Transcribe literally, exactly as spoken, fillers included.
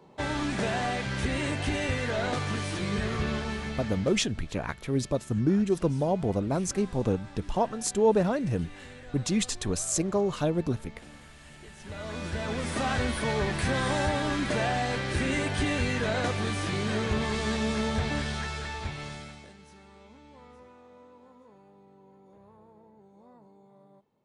But the motion picture actor is but the mood of the mob or the landscape or the department store behind him, reduced to a single hieroglyphic.